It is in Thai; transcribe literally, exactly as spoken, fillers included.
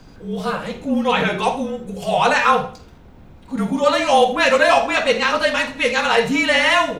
กูหาให้กูหน่อยเถอะก็กูกูขอแล้วเอากูดูกูโดนไล่ออกแม่โดนไล่ออกแม่เปลี่ยนงานเข้าใจไหมกูเปลี่ยนงานมาหลายที่แล้ว